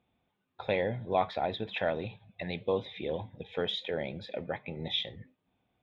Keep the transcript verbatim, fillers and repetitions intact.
Claire locks eyes with Charlie, and they both feel the first stirrings of recognition.